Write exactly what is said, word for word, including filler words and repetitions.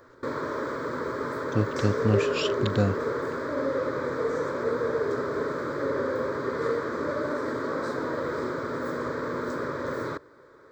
Как ты относишься к «да»?